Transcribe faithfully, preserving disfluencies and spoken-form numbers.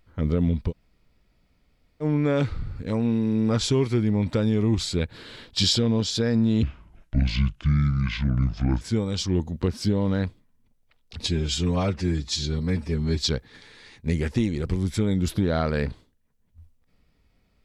andremo un po'. È una, è una sorta di montagne russe, ci sono segni positivi sull'inflazione, sull'occupazione, ce ne sono altri decisamente invece negativi. La produzione industriale